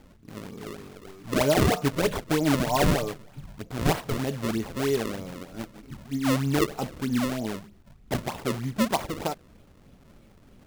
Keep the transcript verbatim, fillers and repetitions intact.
Ben là, peut-être qu'on aura, euh, on pourra se permettre de laisser euh, une note absolument euh, pas parfaite du tout, parce que ça,